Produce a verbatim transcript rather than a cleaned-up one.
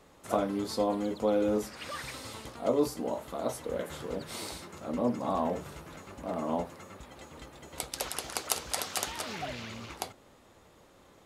Time you saw me play this, I was a lot faster actually. I don't know. I don't know.